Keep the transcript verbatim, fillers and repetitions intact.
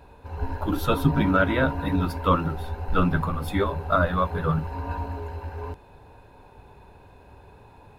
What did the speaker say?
Cursó su primaria en Los Toldos, donde conoció a Eva Perón.